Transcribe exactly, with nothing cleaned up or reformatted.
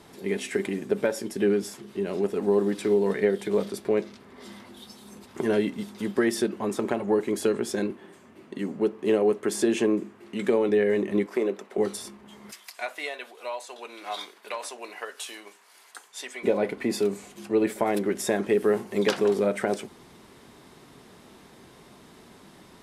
it gets tricky. The best thing to do is, you know, with a rotary tool or air tool at this point, you know, you, you brace it on some kind of working surface, and you with you know with precision, you go in there and, and you clean up the ports. At the end, it, it also wouldn't um, it also wouldn't hurt to see if you can get like a piece of really fine grit sandpaper and get those uh, transfer.